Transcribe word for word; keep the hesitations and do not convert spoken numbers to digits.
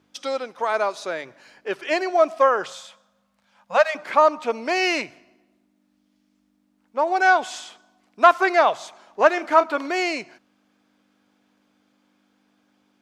stood and cried out, saying, if anyone thirsts, let him come to me. No one else. Nothing else. Let him come to me.